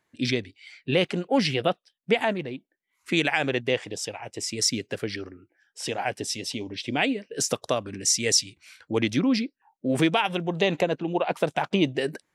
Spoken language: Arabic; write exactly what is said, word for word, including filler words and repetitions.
إيجابي، لكن أجهضت بعاملين في العامل الداخلي: الصراعات السياسية، التفجر الصراعات السياسية والاجتماعية، الاستقطاب السياسي والإيديولوجي، وفي بعض البلدان كانت الأمور أكثر تعقيد